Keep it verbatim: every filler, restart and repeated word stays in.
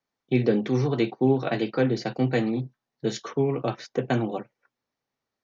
Il donne toujours des cours à l'école de sa compagnie, The School of Steppenwolf.